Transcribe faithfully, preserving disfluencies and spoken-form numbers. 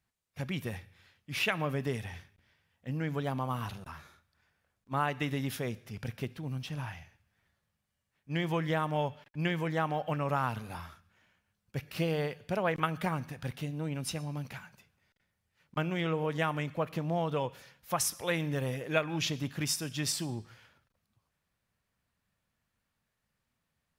Capite? Riusciamo a vedere e noi vogliamo amarla, ma ha dei, dei difetti perché tu non ce l'hai. Noi vogliamo, noi vogliamo onorarla, perché, però è mancante perché noi non siamo mancanti. Ma noi lo vogliamo in qualche modo far splendere la luce di Cristo Gesù.